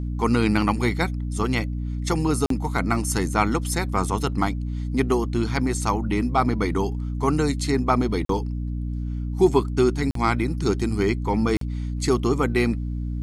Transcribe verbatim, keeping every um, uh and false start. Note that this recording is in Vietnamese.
có nơi nắng nóng gay gắt, gió nhẹ. Trong mưa dông có khả năng xảy ra lốc sét và gió giật mạnh, nhiệt độ từ hai mươi sáu đến ba mươi bảy độ, có nơi trên ba mươi bảy độ. Khu vực từ Thanh Hóa đến Thừa Thiên Huế có mây, chiều tối và đêm